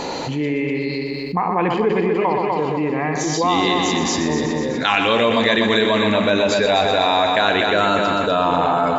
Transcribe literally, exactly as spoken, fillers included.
G... ma vale pure per il rock, per dire, eh? Sì, uguale. sì, sì. Ah, loro magari volevano una bella serata carica, tutta